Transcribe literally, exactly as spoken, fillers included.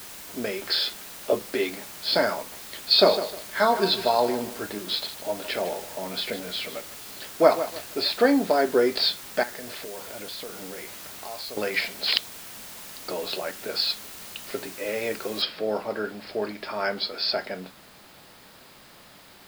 makes a big sound. So, how is volume produced on the cello or on a string instrument? Well, the string vibrates back and forth at a certain rate. Oscillations goes like this. For the A, it goes four hundred forty times a second.